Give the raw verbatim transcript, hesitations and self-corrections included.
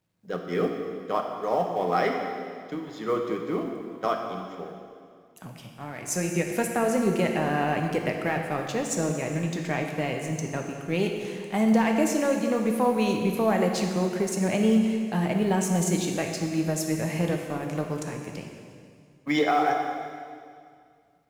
w dot raw for life two zero two two dot info. Okay, all right. So if you're the first thousand, you get uh you get that Grab voucher. So yeah, no need to drive there, isn't it? That'll be great. And uh, I guess you know you know before we before I let you go, Chris, you know any uh, any last message you'd like to leave us with ahead of uh, Global Tiger Day? We are